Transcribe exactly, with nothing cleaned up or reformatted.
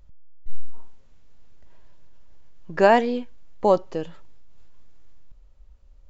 гарри поттер